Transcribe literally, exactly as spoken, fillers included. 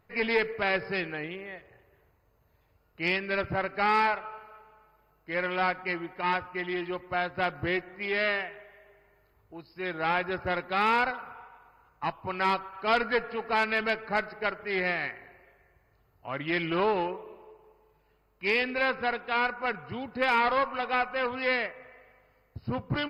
के लिए पैसे नहीं है। केंद्र सरकार केरला के विकास के लिए जो पैसा भेजती है उससे राज्य सरकार अपना कर्ज चुकाने में खर्च करती है। और ये लोग केंद्र सरकार पर झूठे आरोप लगाते हुए सुप्रीम